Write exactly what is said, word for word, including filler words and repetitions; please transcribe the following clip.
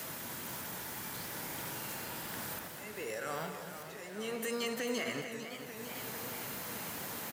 È vero? Cioè, niente, niente, niente.